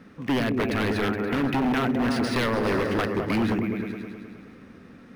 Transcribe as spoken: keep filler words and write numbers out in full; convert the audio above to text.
the advertiser and do not necessarily reflect the views and